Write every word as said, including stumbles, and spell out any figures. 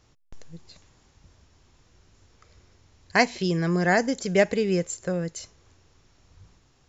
афина мы рады тебя приветствовать